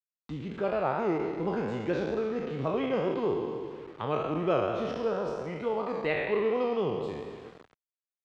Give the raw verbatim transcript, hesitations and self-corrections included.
Ticket কাটার আগে তোমাকে জিজ্ঞাসা করে দিলে কি ভালোই না হতো। আমার পরিবার, বিশেষ করে আমার স্ত্রী তো আমাকে ত্যাগ করবে বলে মনে হচ্ছে।